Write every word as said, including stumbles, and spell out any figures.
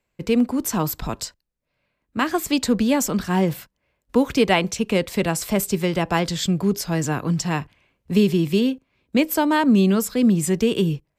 mit dem Gutshauspott. Mach es wie Tobias und Ralf. Buch dir dein Ticket für das Festival der baltischen Gutshäuser unter w w w punkt midsommer Bindestrich remise punkt de.